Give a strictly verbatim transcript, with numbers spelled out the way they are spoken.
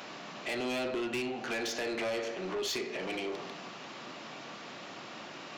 N O R Building, Grandstand Drive and Rosyth Avenue.